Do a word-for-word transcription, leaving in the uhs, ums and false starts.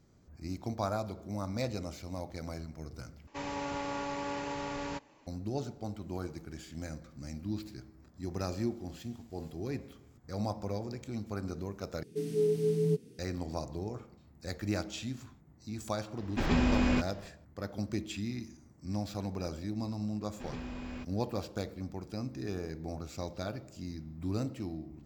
e comparado com a média nacional, que é mais importante. Com doze vírgula dois de crescimento na indústria e o Brasil com cinco vírgula oito, é uma prova de que o empreendedor catarinense é inovador, é criativo e faz produtos de qualidade para competir não só no Brasil, mas no mundo afora. Um outro aspecto importante é bom ressaltar que durante o